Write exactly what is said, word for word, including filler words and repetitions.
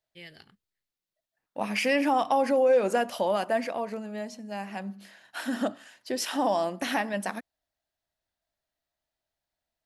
业的。哇，实际上澳洲我也有在投了，但是澳洲那边现在还就像往大海里面砸